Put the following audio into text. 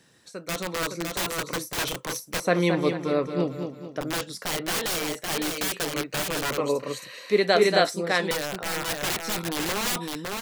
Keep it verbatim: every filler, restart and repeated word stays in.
Что должно было различаться просто даже по, по самим вот, вот ну, ну, ну, там между Sky и Dahlia, и Sky и как бы должно было просто передаться, передаться с никами оперативнее, но